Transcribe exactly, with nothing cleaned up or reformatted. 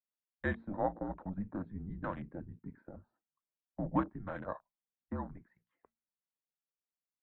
Elle se rencontre aux États-Unis dans l'État du Texas, au Guatemala et au Mexique.